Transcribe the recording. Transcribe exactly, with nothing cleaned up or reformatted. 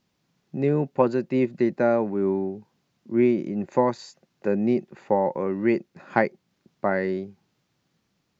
new positive data will reinforce the need for A rate hike by